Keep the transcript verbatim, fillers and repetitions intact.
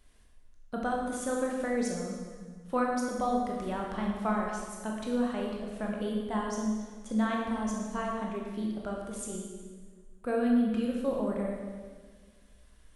Above the silver fir zone forms the bulk of the alpine forests up to a height of from eight thousand to nine thousand five hundred feet above the sea, growing in beautiful order.